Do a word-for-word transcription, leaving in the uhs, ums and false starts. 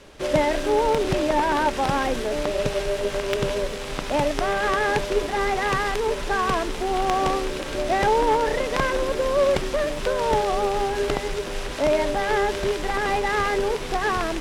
Per un día bailo el vacilar no campo è un regalo dolce e il vacilar no campo